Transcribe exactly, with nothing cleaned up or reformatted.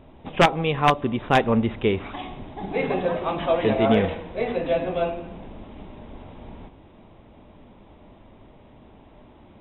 Instruct me how to decide on this case. Ladies and gentlemen, I'm sorry. Continue. Ladies and gentlemen,